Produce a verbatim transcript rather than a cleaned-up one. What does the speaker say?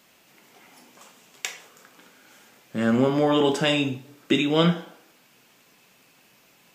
And one more little tiny bitty one.